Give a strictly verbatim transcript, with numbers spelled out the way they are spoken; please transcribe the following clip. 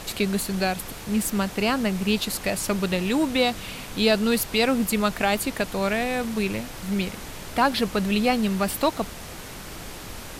государств, несмотря на греческое свободолюбие и одну из первых демократий, которые были в мире. Также под влиянием Востока